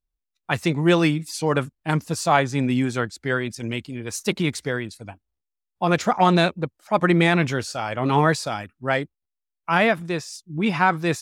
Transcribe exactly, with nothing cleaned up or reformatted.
I think really sort of emphasizing the user experience and making it a sticky experience for them. On the tra- on the, the property manager side, on our side, right? I have this, we have this